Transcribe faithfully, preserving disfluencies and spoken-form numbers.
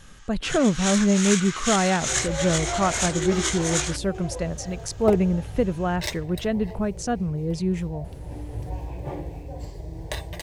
By Jove, how have they made you cry out, said Joe, caught by the ridicule of the circumstance and exploding in a fit of laughter, which ended quite suddenly, as usual.